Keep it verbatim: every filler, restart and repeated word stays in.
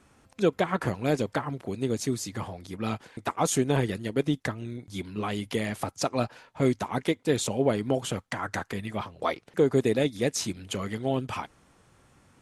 就加強咧就監管呢個超市嘅行業啦，打算咧係引入一啲更嚴厲嘅罰則啦，去打擊即係所謂剝削價格嘅呢個行為。據佢哋咧而家潛在嘅安排。